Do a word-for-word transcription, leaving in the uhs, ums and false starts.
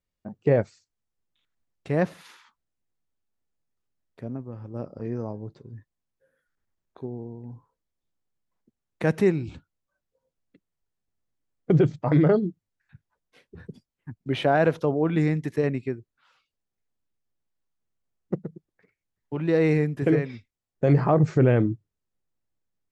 كاف. كاف. كنبة؟ لا، ايه العبوطة دي؟ كو كتل. في حمام. مش عارف، طب قول لي هنت تاني كده. قول لي اي هنت تاني. تاني حرف لام.